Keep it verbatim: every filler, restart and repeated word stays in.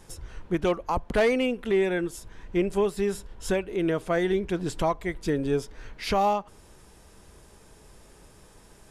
Without obtaining clearance, Infosys said in a filing to the stock exchanges, Shah